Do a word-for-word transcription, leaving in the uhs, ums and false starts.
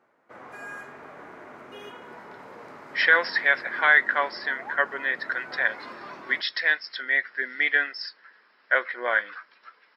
Shells have a high calcium carbonate content, which tends to make the middens alkaline.